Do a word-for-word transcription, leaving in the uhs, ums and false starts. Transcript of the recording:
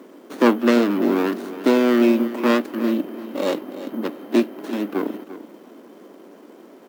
The blame was staring crossly at the big table.